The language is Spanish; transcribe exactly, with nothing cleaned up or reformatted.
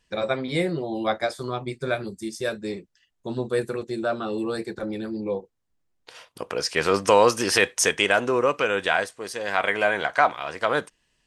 tratan bien o acaso no has visto las noticias de cómo Petro tilda a Maduro de que también es un loco? No, pero es que esos dos di- se, se tiran duro, pero ya después se deja arreglar en la cama, básicamente.